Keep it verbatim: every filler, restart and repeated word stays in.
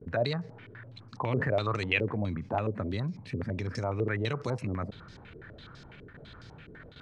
secretaria, con Gerardo Reyero como invitado también. Si no saben quién es Gerardo Reyero, pues nada más